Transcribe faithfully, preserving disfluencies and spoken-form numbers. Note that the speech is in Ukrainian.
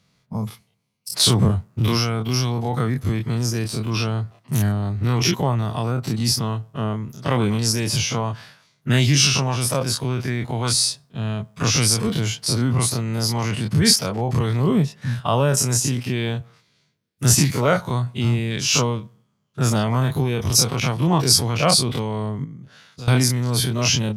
От. Супер. Дуже, дуже глибока відповідь. Мені здається, дуже е, неочікувана, але ти дійсно е, правий. Мені здається, що найгірше, що може статись, коли ти когось е, про щось запитуєш, це тобі просто не зможуть відповісти або проігнорують. Але це настільки, настільки легко. І що, не знаю, в мене, коли я про це почав думати свого часу, то взагалі змінилось відношення